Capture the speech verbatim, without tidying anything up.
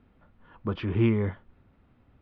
but you're here.